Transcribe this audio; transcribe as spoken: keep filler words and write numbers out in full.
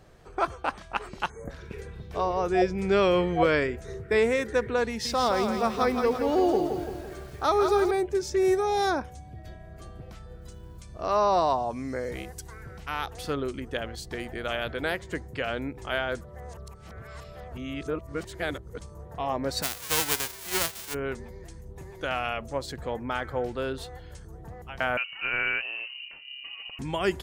Oh, there's no way. They hid the bloody sign behind the wall. How was I meant to see that? Oh, mate. Absolutely devastated. I had an extra gun. I had a little bit kind of armor satchel with a few extra, uh, what's it called, mag holders. I had uh, Mike